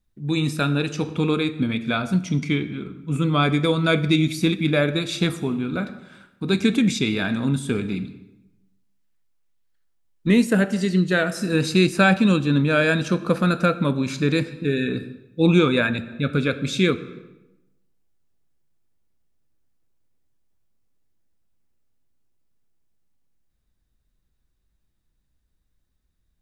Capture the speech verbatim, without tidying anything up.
Bu insanları çok tolere etmemek lazım. Çünkü e, uzun vadede onlar bir de yükselip ileride şef oluyorlar. Bu da kötü bir şey yani onu söyleyeyim. Neyse Haticeciğim ca- e, şey sakin ol canım ya yani çok kafana takma bu işleri. E, oluyor yani yapacak bir şey yok.